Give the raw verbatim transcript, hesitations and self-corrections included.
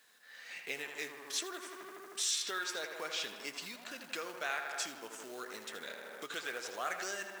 And it, it sort of stirs that question. If you could go back to before internet, because it has a lot of good